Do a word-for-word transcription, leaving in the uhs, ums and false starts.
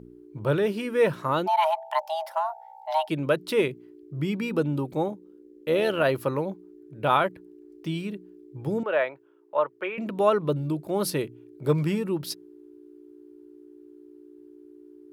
भले ही वे हानिरहित प्रतीत हों, लेकिन बच्चे बीबी बंदूकों, एयर राइफ़लों, डार्ट, तीर, बूमरैंग और पेंटबॉल बंदूकों से गंभीर रूप से